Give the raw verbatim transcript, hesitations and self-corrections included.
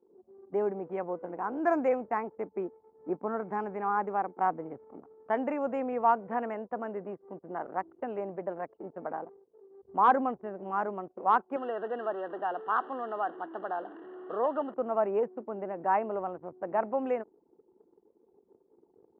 దేవుడు మీకు ఇవ్వబోతుండగా అందరం దేవునికి థ్యాంక్స్ చెప్పి ఈ పునరుద్ధాన దినం ఆదివారం ప్రార్థన చేసుకున్నాం. తండ్రి, ఉదయం ఈ వాగ్దానం ఎంతమంది తీసుకుంటున్నారు? రక్షణ లేని బిడ్డలు రక్షించబడాలి, మారు మనసు మారు మనసు, వాక్యములు ఎదగని వారు ఎదగాల, పాపంలో ఉన్నవారు పట్టబడాల, రోగముతున్న వారు యేసు పొందిన గాయముల వలన స్వస్థ, గర్భం లేని